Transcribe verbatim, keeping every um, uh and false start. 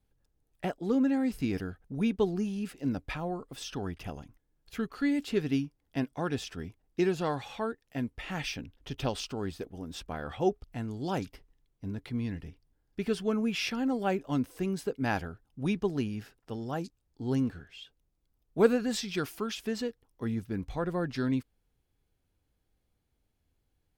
At Luminary Theater, we believe in the power of storytelling. Through creativity and artistry, it is our heart and passion to tell stories that will inspire hope and light in the community. Because when we shine a light on things that matter, we believe the light lingers. Whether this is your first visit or you've been part of our journey,